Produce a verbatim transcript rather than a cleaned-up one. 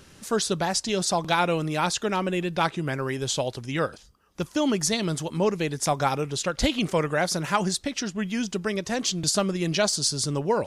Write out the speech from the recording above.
for Sebastião Salgado in the Oscar-nominated documentary The Salt of the Earth. The film examines what motivated Salgado to start taking photographs and how his pictures were used to bring attention to some of the injustices in the world.